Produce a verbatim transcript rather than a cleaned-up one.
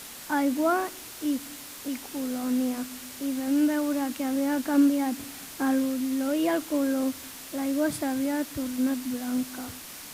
aigua i, i colònia. I vam veure que havia canviat l'olor i el color. L'aigua s'havia tornat blanca.